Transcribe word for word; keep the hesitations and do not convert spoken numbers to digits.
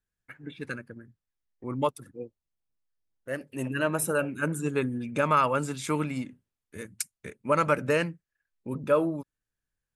بحب الشتاء انا كمان، والمطر. فاهم ان انا مثلا انزل الجامعه وانزل شغلي، آه، آه، وانا بردان، والجو